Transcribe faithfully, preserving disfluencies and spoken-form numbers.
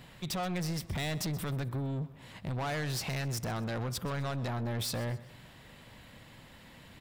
tongue as he's panting from the goo. And why are his hands down there? What's going on down there, sir?